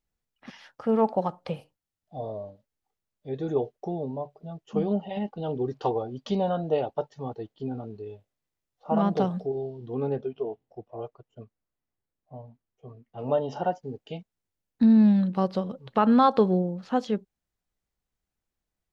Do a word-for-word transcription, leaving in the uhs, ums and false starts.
그럴 것 같아. 어, 애들이 없고 막 그냥 응, 조용해. 그냥 놀이터가 있기는 한데 아파트마다 있기는 한데 사람도 맞아. 없고 노는 애들도 없고 뭐랄까 좀, 어, 좀 낭만이 사라진 느낌? 음, 맞아. 만나도 뭐, 사실